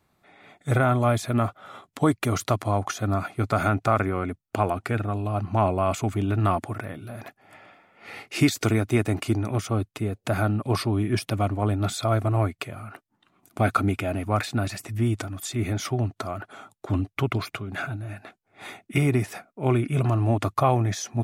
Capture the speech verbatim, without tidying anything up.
Eräänlaisena poikkeustapauksena, jota hän tarjoili pala kerrallaan maalla asuville naapureilleen. Historia tietenkin osoitti, että hän osui ystävän valinnassa aivan oikeaan, vaikka mikään ei varsinaisesti viitannut siihen suuntaan, kun tutustuin häneen. Edith oli ilman muuta kaunis,